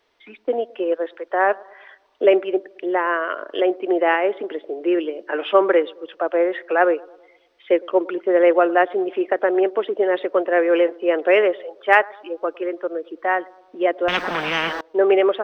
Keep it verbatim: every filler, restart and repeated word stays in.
existen y que respetar la, la, la intimidad es imprescindible. A los hombres, pues su papel es clave. Ser cómplice de la igualdad significa también posicionarse contra la violencia en redes, en chats y en cualquier entorno digital, y a toda la comunidad. No miremos